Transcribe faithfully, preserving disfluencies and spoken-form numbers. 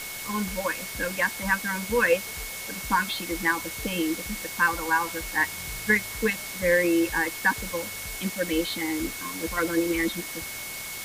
own voice. So yes, they have their own voice, but the song sheet is now the same because the cloud allows us that very quick, very uh, accessible information um, with our learning management system.